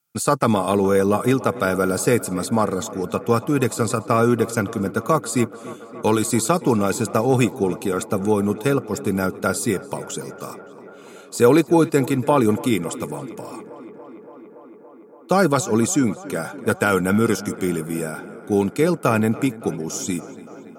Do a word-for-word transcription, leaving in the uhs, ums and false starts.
Satama-alueella iltapäivällä seitsemäs marraskuuta tuhatyhdeksänsataayhdeksänkymmentäkaksi olisi satunnaisesta ohikulkijasta voinut helposti näyttää sieppaukselta. Se oli kuitenkin paljon kiinnostavampaa. Taivas oli synkkä ja täynnä myrskypilviä, kun keltainen pikkumussi,